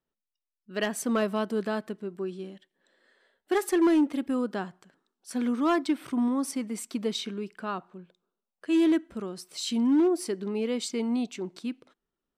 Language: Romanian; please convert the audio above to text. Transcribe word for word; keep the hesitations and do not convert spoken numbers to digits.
Vrea să mai vadă odată pe boier. Vrea să-l mai întrebe odată, să-l roage frumos să-i deschidă și lui capul, că el e prost și nu se dumirește în niciun chip